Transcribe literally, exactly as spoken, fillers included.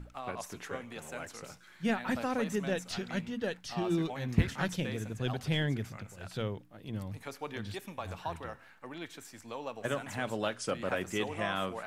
Uh, That's the trick, the sensors. Yeah, and I thought I did that too. I, mean, I did that too, uh, and I can't get it to play, but Taryn gets it to play. Yeah. So, you know. Because what you're given by the hardware are really just these low-level sensors. I don't have Alexa, but I did have